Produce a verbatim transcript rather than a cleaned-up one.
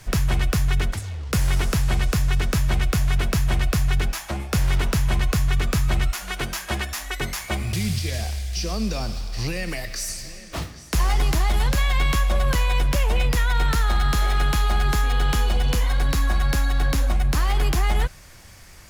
Chandan Remix.